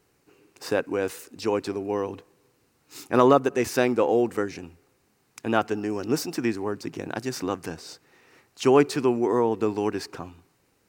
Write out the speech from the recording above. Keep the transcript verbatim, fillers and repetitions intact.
set with Joy to the World. And I love that they sang the old version and not the new one. Listen to these words again. I just love this. Joy to the world, the Lord is come.